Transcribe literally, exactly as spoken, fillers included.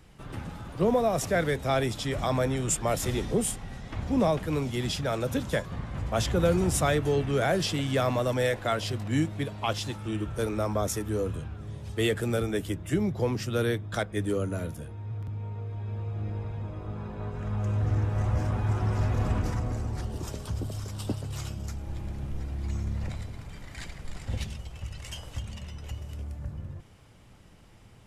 Romalı asker ve tarihçi Amanius Marcellinus, Hun halkının gelişini anlatırken, başkalarının sahip olduğu her şeyi yağmalamaya karşı büyük bir açlık duyduklarından bahsediyordu ve yakınlarındaki tüm komşuları katlediyorlardı.